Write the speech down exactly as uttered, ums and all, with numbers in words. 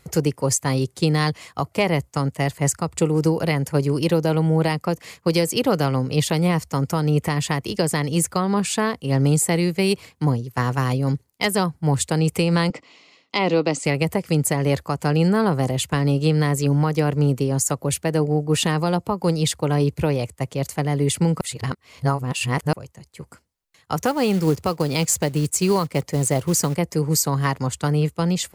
hatodik osztályig kínál a kerettantervhez kapcsolódó rendhagyó irodalomórákat, hogy az irodalom és a nyelvtan tanítását igazán izgalmassá, élményszerűvé, maivá váljon. Ez a mostani témánk. Erről beszélgetek Vincellér Katalinnal, a Verespálné Gimnázium magyar média szakos pedagógusával, a Pagony iskolai projektekért felelős munkavállalását folytatjuk. A tavaly indult Pagony expedíció a kétezer-huszonkettő-huszonhármas tanévban is